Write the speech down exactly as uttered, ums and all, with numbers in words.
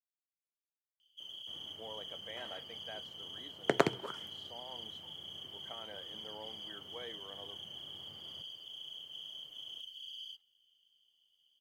more like a band. I think that's the reason, because these songs were kind of in their own weird way, were another